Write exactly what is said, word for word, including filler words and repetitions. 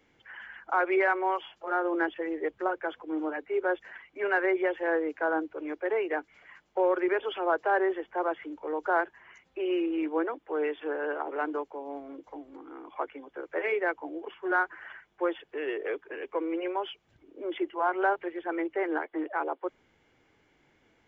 Habíamos elaborado una serie de placas conmemorativas y una de ellas era dedicada a Antonio Pereira. Por diversos avatares estaba sin colocar y, bueno, pues eh, hablando con, con Joaquín Otero Pereira, con Úrsula, pues eh, convinimos situarla precisamente en la, en, a la